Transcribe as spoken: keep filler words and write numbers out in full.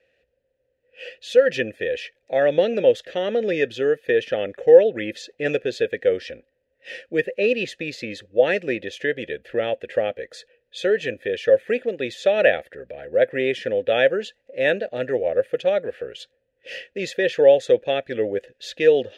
Surgeonfish are among the most commonly observed fish on coral reefs in the Pacific Ocean. With eighty species widely distributed throughout the tropics, surgeonfish are frequently sought after by recreational divers and underwater photographers. These fish are also popular with skilled